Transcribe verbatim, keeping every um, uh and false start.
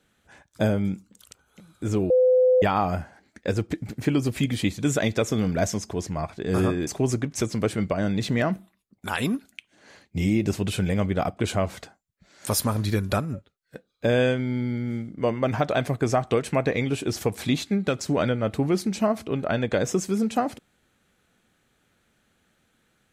Ähm, so, ja, also P- Philosophiegeschichte, das ist eigentlich das, was man im Leistungskurs macht. Äh, das Kurse gibt's ja zum Beispiel in Bayern nicht mehr. Nein? Nee, das wurde schon länger wieder abgeschafft. Was machen die denn dann? Ähm, man, man hat einfach gesagt, Deutsch, Mathe, Englisch ist verpflichtend, dazu eine Naturwissenschaft und eine Geisteswissenschaft.